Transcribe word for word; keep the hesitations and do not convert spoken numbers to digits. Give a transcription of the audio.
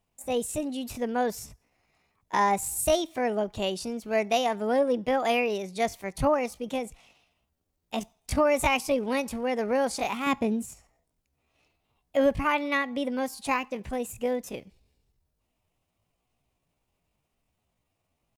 they send you to the most uh, safer locations where they have literally built areas just for tourists, because if tourists actually went to where the real shit happens, it would probably not be the most attractive place to go to.